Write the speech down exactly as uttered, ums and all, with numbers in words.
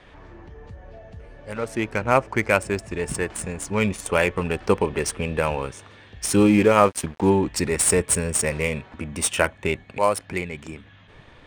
And also you can have quick access to the settings when you swipe from the top of the screen downwards, so you don't have to go to the settings and then be distracted whilst playing a game.